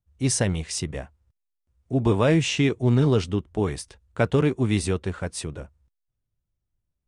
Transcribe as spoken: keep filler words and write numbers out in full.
и самих себя. Убывающие уныло ждут поезд, который увезет их отсюда.